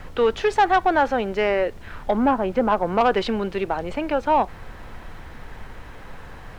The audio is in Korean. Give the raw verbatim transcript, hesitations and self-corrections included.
또 출산하고 나서 이제 엄마가 이제 막 엄마가 되신 분들이 많이 생겨서